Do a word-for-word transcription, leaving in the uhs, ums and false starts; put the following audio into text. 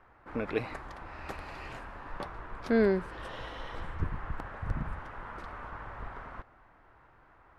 Definitely. Hmm.